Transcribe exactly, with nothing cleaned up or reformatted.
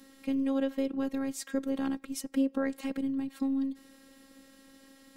a note of it, whether I scribble it on a piece of paper or I type it in my phone.